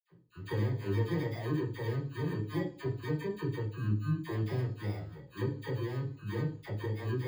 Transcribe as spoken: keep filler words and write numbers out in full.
Aujourd'hui, on va parler de prévention, mais pour prévention, c'est facile. On pense à l'expérience client, on peut parler